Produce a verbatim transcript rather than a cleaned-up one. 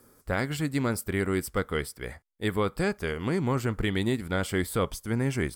также демонстрирует спокойствие. И вот это мы можем применить в нашей собственной жизни.